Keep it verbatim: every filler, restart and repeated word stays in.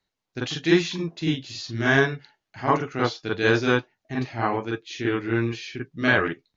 The tradition teaches men how to cross the desert and how the children should marry.